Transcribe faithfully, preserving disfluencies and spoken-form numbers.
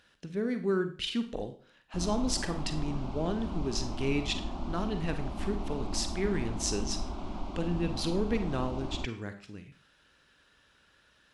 The very word pupil has almost come to mean one who is engaged not in having fruitful experiences, but in absorbing knowledge directly.